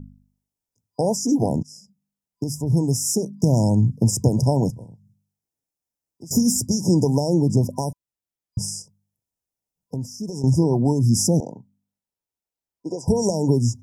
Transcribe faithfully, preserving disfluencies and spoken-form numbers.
All she wants is for him to sit down and spend time with her. He's speaking the language of actions, and she doesn't hear a word he's saying. Because her language